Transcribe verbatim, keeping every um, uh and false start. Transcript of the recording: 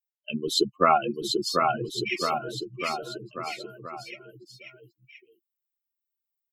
and was surprised, was surprised, surprised, surprised, surprised, surprised.